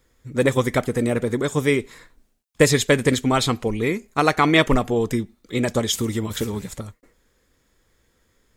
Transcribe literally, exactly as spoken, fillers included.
Δεν έχω δει κάποια ταινία, ρε παιδί μου. Έχω δει τέσσερις πέντε ταινίες που μου άρεσαν πολύ, αλλά καμία που να πω ότι είναι το αριστούργημα, ξέρω εγώ κι αυτά.